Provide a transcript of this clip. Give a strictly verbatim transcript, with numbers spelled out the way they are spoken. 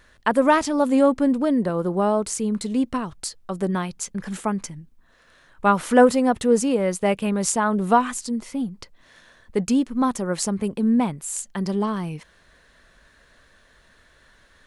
At the rattle of the opened window, the world seemed to leap out of the night and confront him, while floating up to his ears there came a sound vast and faint, the deep mutter of something immense and alive.